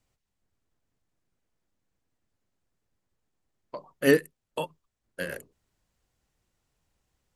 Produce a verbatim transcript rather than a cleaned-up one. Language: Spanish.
Eh, oh, eh,